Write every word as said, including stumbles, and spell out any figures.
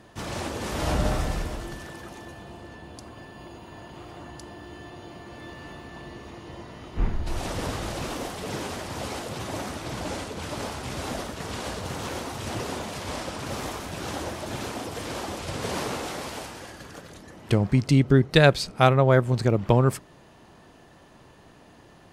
Don't be Deep Root Depths. I don't know why everyone's got a boner for